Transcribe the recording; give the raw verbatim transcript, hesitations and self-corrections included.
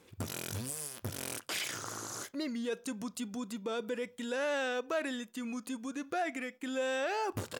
Nemi ya tibu tibu di ba berekla, barele timu tibu di bagrekla.